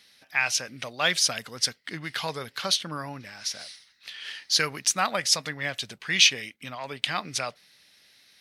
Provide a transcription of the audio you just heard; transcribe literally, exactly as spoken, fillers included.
asset and the life cycle. It's a, we call it a customer owned asset. So it's not like something we have to depreciate. You know, all the accountants out